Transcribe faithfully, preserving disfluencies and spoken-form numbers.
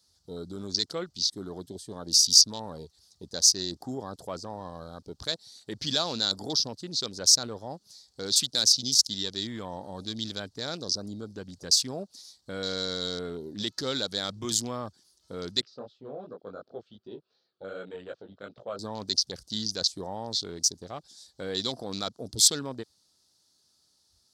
euh, de nos écoles, puisque le retour sur investissement est, est assez court, hein, trois ans à, à peu près. Et puis là, on a un gros chantier, nous sommes à Saint-Laurent, euh, suite à un sinistre qu'il y avait eu en, en deux mille vingt et un dans un immeuble d'habitation. Euh, l'école avait un besoin euh, d'extension, donc on a profité. Euh, mais il a fallu quand même trois ans d'expertise, d'assurance, euh, et cetera. Euh, et donc, on, a, on peut seulement...